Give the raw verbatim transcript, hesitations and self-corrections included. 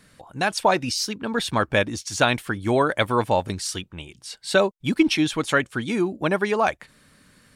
And that's why the Sleep Number Smart Bed is designed for your ever-evolving sleep needs. So you can choose what's right for you whenever you like.